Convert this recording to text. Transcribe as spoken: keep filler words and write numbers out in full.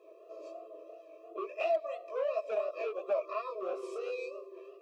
With every breath that I'm able to, I will sing